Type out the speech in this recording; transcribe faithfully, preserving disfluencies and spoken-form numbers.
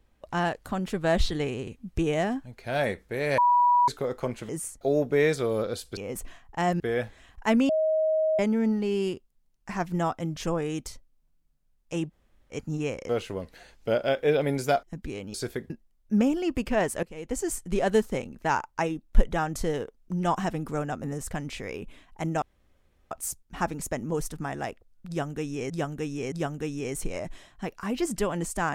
Uh, controversially, beer. Okay, beer. It's got a controversy. All beers or a specific um, beer? I mean, genuinely have not enjoyed a in years. Controversial one, but uh, I mean, is that a beer specific? Mainly because, okay, this is the other thing that I put down to not having grown up in this country and not having spent most of my like younger years, younger years, younger years here. Like, I just don't understand